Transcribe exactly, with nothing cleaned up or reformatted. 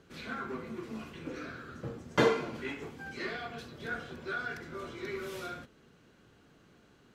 Yeah, Mister Jefferson died because he ate all that